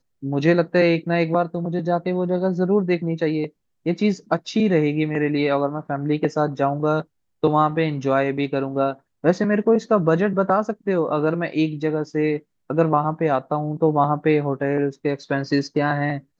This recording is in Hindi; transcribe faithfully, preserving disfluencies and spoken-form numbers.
मुझे लगता है एक ना एक बार तो मुझे जाके वो जगह जरूर देखनी चाहिए। ये चीज अच्छी रहेगी मेरे लिए, अगर मैं फैमिली के साथ जाऊंगा तो वहां पे एंजॉय भी करूंगा। वैसे मेरे को इसका बजट बता सकते हो, अगर मैं एक जगह से अगर वहां पे आता हूँ तो वहां पे होटल्स के एक्सपेंसेस क्या हैं,